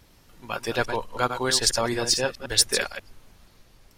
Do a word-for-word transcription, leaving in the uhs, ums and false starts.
Baterako gakoez eztabaidatzea, bestea.